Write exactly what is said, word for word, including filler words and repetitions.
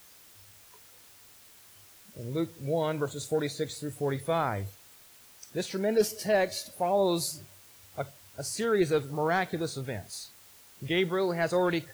In Luke one, verses forty-six through forty-five. This tremendous text follows a, a series of miraculous events. Gabriel has already